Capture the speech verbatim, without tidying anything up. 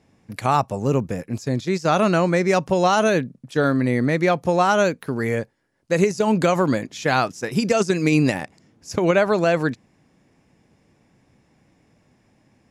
cop a little bit and saying, geez, I don't know, maybe I'll pull out of Germany or maybe I'll pull out of Korea, that his own government shouts that he doesn't mean that. So whatever leverage